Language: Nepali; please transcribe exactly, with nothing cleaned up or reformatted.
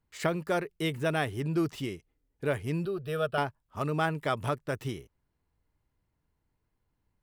शङ्कर एकजना हिन्दु थिए र हिन्दू देवता हनुमानका भक्त थिए।